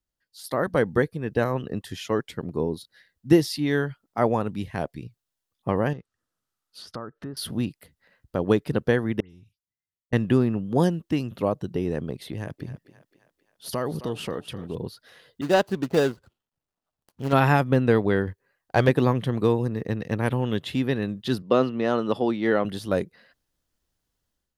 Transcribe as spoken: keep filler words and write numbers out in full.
Start by breaking it down into short term goals. This year, I want to be happy. All right. Start this week by waking up every day and doing one thing throughout the day that makes you happy. Start with those short term goals. You got to, because, you know, I have been there where I make a long term goal and, and, and I don't achieve it, and it just bums me out. And the whole year, I'm just like,